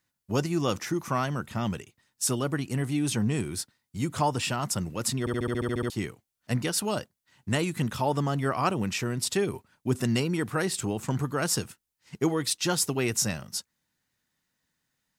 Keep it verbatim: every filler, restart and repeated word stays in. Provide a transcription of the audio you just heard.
Whether you love true crime or comedy, celebrity interviews or news, you call the shots on what's in your queue. And guess what? Now you can call them on your auto insurance too with the Name Your Price tool from Progressive. It works just the way it sounds.